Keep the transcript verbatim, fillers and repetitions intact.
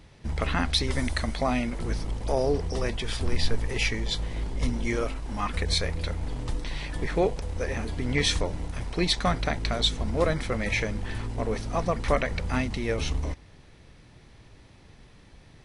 perhaps even complying with all legislative issues in your market sector. We hope that it has been useful, and please contact us for more information or with other product ideas or